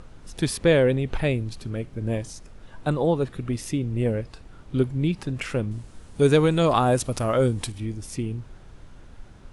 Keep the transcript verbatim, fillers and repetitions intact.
to spare any pains to make the nest, and all that could be seen near it looked neat and trim, though there were no eyes but our own to view the scene.